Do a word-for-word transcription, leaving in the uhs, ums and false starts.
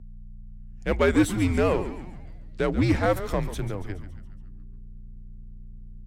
And by this we know that we have come to know him.